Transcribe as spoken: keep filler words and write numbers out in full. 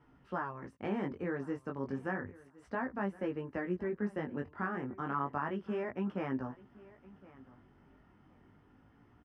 flowers, and irresistible desserts. Start by saving thirty-three percent with Prime on all body care and candle.